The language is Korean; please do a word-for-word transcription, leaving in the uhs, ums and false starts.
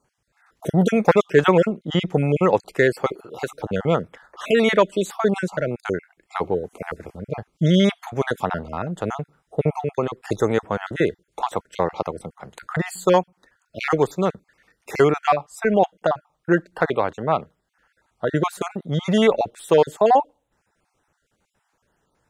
공동번역 개정은 이 본문을 어떻게 해석하냐면 할 일 없이 서 있는 사람들이라고 번역을 했는데 이 부분에 관한 한 저는 공동번역 개정의 번역이 더 적절하다고 생각합니다. 그리스어 아르고스는 게으르다, 쓸모없다를 뜻하기도 하지만 이것은 일이 없어서